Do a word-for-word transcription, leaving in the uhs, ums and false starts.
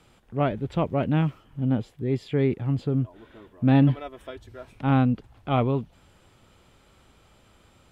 right at the top right now, and that's these three handsome men. Come and have a photograph. And I will.